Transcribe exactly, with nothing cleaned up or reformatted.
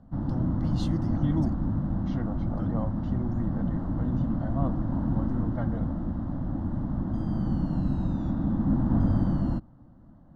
都必须得披露。是的，是的，要披露自己的这个温室气体排放，我就是干这个。